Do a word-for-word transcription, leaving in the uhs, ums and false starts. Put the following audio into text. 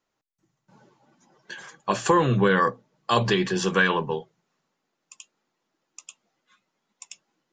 A firmware update is available.